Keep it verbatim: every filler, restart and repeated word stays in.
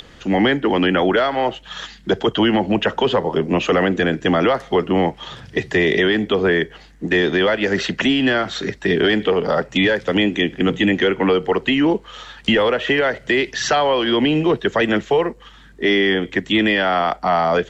su momento cuando inauguramos. Después tuvimos muchas cosas, porque no solamente en el tema del básquetbol, tuvimos este, eventos de, de, de varias disciplinas, este, eventos, actividades también que, que no tienen que ver con lo deportivo, y ahora llega este sábado y domingo, este Final Four, eh, que tiene a, a